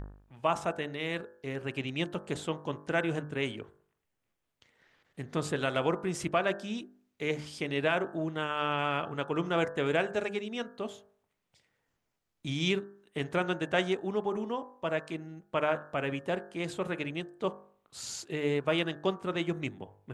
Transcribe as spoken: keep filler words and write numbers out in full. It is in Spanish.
vas a tener eh, requerimientos que son contrarios entre ellos. Entonces, la labor principal aquí es generar una, una columna vertebral de requerimientos e ir entrando en detalle uno por uno para, que, para, para evitar que esos requerimientos eh, vayan en contra de ellos mismos.